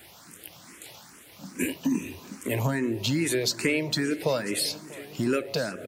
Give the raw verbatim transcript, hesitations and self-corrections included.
And when Jesus came to the place, he looked up